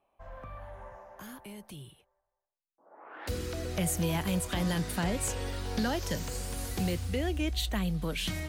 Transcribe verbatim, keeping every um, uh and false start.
A R D. S W R eins Rheinland-Pfalz. Leute mit Birgit Steinbusch.